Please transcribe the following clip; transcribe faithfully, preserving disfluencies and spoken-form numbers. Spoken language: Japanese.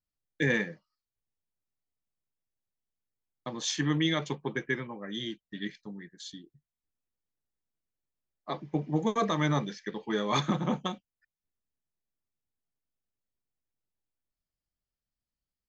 ええ。あの、渋みがちょっと出てるのがいいっていう人もいるし、あ、ぼ僕はダメなんですけど、ホヤは。